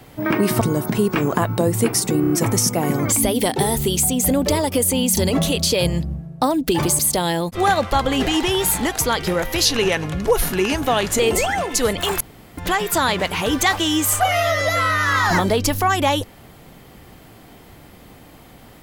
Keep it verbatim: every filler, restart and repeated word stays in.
We full of people at both extremes of the scale. Savour earthy seasonal delicacies and kitchen on B B C Style. Well, bubbly B Bs, looks like you're officially and woofly invited Woo! to an in playtime at Hey Duckies. Monday to Friday.